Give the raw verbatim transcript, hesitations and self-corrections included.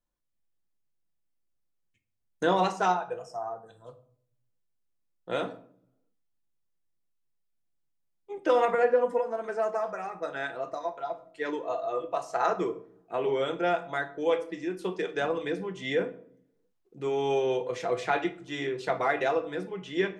Não, ela sabe, ela sabe. Aham. Hã? Então, na verdade, ela não falou nada, mas ela tava brava, né? Ela tava brava, porque a Lu- a- a- ano passado, a Luandra marcou a despedida de solteiro dela no mesmo dia, do o chá, o chá de, de chabar dela no mesmo dia